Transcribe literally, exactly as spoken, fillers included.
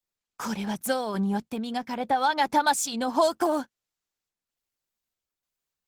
これは憎悪によって磨かれた我が魂の方向。